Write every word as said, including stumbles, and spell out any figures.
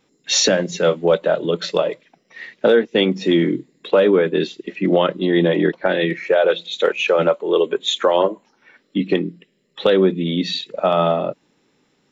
sense of what that looks like. Another thing to play with is if you want your, you know, your kind of your shadows to start showing up a little bit strong, you can play with these uh,